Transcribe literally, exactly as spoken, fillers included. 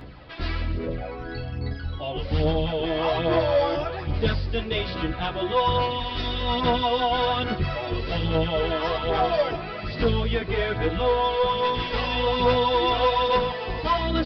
All aboard, Destination Avalon. All aboard, stow your gear below.